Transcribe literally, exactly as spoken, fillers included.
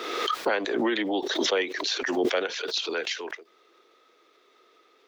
and it really will convey considerable benefits for their children.